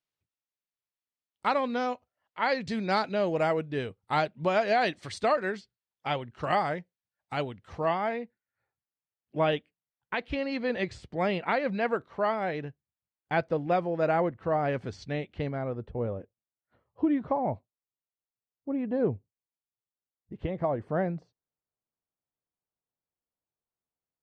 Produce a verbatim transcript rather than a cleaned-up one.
I don't know. I do not know what I would do. I, but I, for starters, I would cry. I would cry. Like, I can't even explain. I have never cried at the level that I would cry if a snake came out of the toilet. Who do you call? What do you do? You can't call your friends.